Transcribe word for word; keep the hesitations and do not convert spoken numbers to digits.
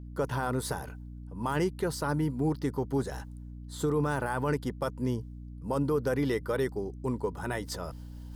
कथाअनुसार माणिक्यसामी मूर्तिको पूजा सुरुमा रावणकी पत्नी मन्दोदरीले गरेको उनको भनाइ छ।